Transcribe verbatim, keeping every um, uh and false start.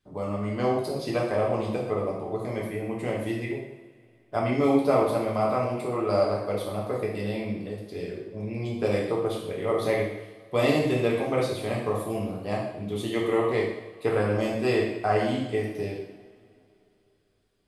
Bueno, a mí me gustan sí las caras bonitas, pero tampoco es que me fije mucho en el físico. A mí me gusta, o sea, me mata mucho la- las personas pues que tienen este, un intelecto pues superior, o sea, que pueden entender conversaciones profundas, ¿ya? Entonces yo creo que, que realmente ahí, este,